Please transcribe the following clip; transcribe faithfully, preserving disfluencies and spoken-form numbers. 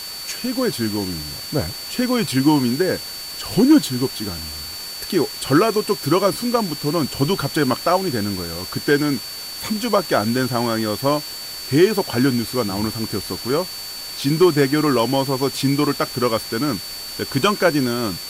최고의 즐거움입니다. 네. 최고의 즐거움인데 전혀 즐겁지가 않아요. 특히 전라도 쪽 들어간 순간부터는 저도 갑자기 막 다운이 되는 거예요. 그때는 삼 주밖에 안 된 상황이어서 계속 관련 뉴스가 나오는 상태였었고요. 진도대교를 넘어서서 진도를 딱 들어갔을 때는 그 전까지는